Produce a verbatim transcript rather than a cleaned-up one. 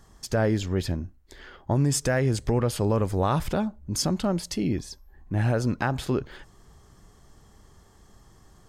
This day is written. On this day has brought us a lot of laughter and sometimes tears. And it has an absolute...